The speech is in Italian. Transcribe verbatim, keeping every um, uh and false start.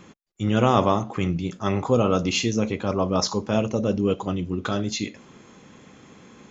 Ignorava, quindi, ancora la discesa che Carlo aveva scoperta dai due coni vulcanici